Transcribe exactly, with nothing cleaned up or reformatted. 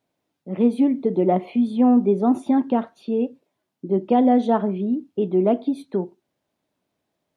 Résulte de la fusion des anciens quartiers de Kalajärvi et de Lakisto.